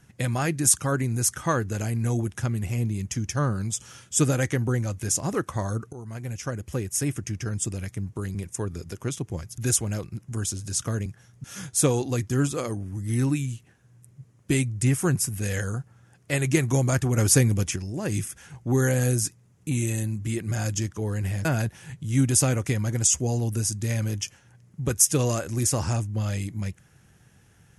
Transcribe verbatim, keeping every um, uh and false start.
am I discarding this card that I know would come in handy in two turns so that I can bring out this other card, or am I going to try to play it safe for two turns so that I can bring it for the, the crystal points, this one out versus discarding? So, like, there's a really big difference there. And again, going back to what I was saying about your life, whereas in, be it Magic or in Hand, you decide, okay, am I going to swallow this damage, but still uh, at least I'll have my, my